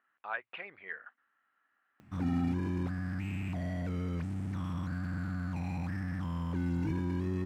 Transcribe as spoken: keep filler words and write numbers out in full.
I came here.